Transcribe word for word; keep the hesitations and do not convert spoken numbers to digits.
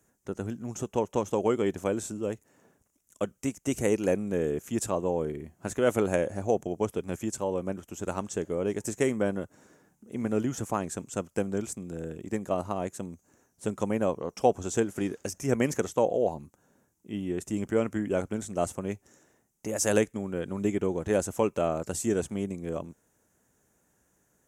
Der, der nu står, står, står rykker i det fra alle sider, ikke? Og det, det kan et eller andet øh, fireogtredive-årig... Han skal i hvert fald have, have hår på brystet, den her fireogtredive-årige mand, hvis du sætter ham til at gøre det, ikke? Altså, det skal egentlig være en, en med noget livserfaring, som, som David Nielsen øh, i den grad har, ikke? Som, som kommer ind og, og tror på sig selv. Fordi altså, de her mennesker, der står over ham, i øh, Stig Inge Bjørneby, Jakob Nielsen, Lars Forné, det er altså heller ikke nogen, øh, nogen nikkedukker. Det er altså folk, der, der siger deres mening øh, om...